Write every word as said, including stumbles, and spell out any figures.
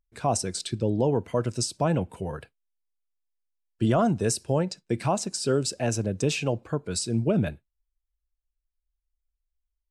coccyx to the lower part of the spinal cord. Beyond this point, the coccyx serves as an additional purpose in women.